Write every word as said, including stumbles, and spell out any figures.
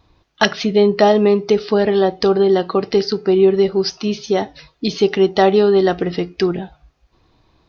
Accidentalmente fue relator de la Corte Superior de Justicia y secretario de la Prefectura.